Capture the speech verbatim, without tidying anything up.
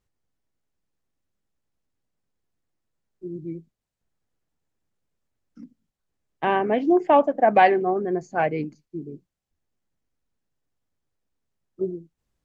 Uhum. Ah, mas não falta trabalho não, né, nessa área aí de direito. Uhum.